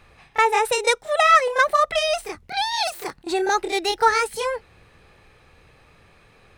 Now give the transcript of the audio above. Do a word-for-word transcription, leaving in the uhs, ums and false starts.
Pas assez de couleurs, il m'en faut plus. Plus. Je manque de décoration.